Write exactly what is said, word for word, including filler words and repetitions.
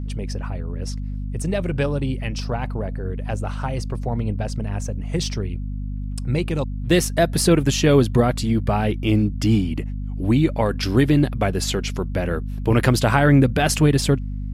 which makes it higher risk, its inevitability and track record as the highest performing investment asset in history make it a... This episode of the show is brought to you by Indeed. We are driven by the search for better, but when it comes to hiring, the best way to search